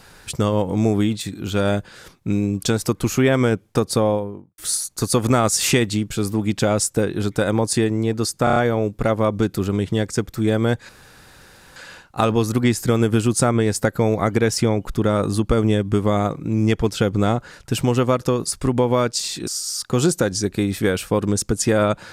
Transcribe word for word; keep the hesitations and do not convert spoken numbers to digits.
No, mówić, że mm, często tuszujemy to co, w, to, co w nas siedzi przez długi czas, te, że te emocje nie dostają prawa bytu, że my ich nie akceptujemy, albo z drugiej strony wyrzucamy je z taką agresją, która zupełnie bywa niepotrzebna. Też może warto spróbować skorzystać z jakiejś, wiesz, formy specja,